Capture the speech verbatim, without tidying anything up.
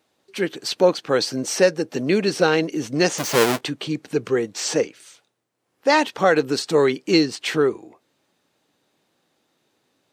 district spokesperson said that the new design is necessary to keep the bridge safe. That part of the story is true.